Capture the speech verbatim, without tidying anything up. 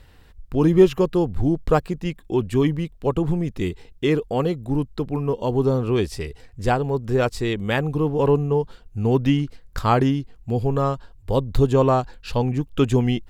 পরিবেশগত, ভূ প্রাকৃতিক ও জৈবিক পটভূমিতে এর অনেক গুরুত্বপূর্ণ অবদান রয়েছে, যার মধ্যে আছে ম্যানগ্রোভ অরণ্য, নদী, খাঁড়ি, মোহনা, বদ্ধ জলা, সংযুক্ত জমি